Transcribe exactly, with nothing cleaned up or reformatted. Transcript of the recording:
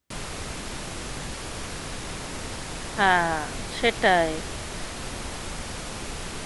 হ্যাঁ, সেটাই।